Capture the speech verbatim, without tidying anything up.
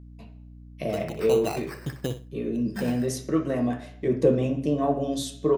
É, eu, eu, eu entendo esse problema. Eu também tenho alguns